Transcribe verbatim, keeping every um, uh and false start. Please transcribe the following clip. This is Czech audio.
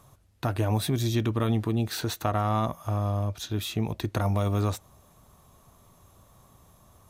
Tak já musím říct, že dopravní podnik se stará uh, především o ty tramvajové zastavení.